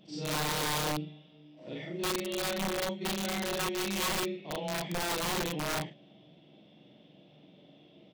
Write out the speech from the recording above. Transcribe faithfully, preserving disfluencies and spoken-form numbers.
الحمد لله رب العالمين الرحمن الرحيم